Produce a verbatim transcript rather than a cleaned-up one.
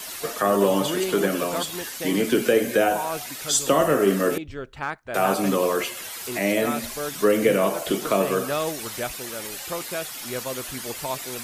for car loans, for student loans. You need to take that starter emergency one thousand dollars and bring it up to cover. No, we're definitely going to protest. We have other people talking about